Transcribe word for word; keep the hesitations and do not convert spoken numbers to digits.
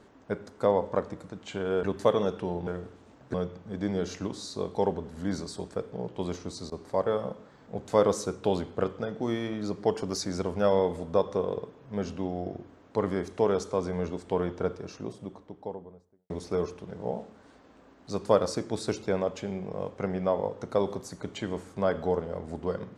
Е такава практиката, че при отварянето на единия шлюз корабът влиза съответно, този шлюз се затваря, отваря се този пред него и започва да се изравнява водата между първия и втория стази, между втория и третия шлюз, докато кораба не стигне до следващото ниво. Затваря се и по същия начин преминава, така докато се качи в най-горния водоем.